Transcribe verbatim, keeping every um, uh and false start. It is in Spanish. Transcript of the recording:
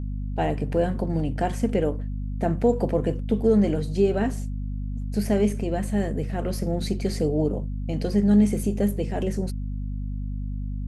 para que puedan comunicarse, pero tampoco, porque tú donde los llevas, tú sabes que vas a dejarlos en un sitio seguro. Entonces no necesitas dejarles un